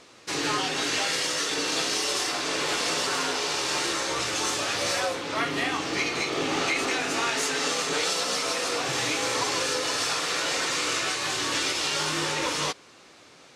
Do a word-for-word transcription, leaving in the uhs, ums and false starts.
Right now, maybe he's got his eyes set on the race.